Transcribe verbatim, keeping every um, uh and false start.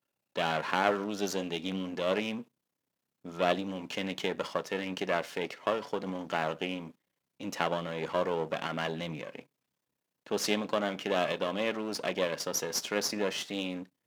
در هر روز زندگیمون داریم، ولی ممکنه که به خاطر اینکه در فکرهای خودمون غرقیم این توانایی ها رو به عمل نمیاریم. توصیه میکنم که در ادامه روز اگر احساس استرسی داشتین